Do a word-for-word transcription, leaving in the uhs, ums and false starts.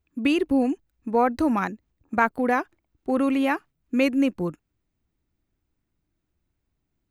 Birbhum, Bardhaman, Bankura, Purulia, Medinipur.